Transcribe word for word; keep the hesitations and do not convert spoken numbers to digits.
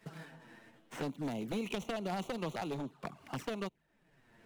sänt mig. Vilka sänder? Han sänder oss allihopa. Han sänder oss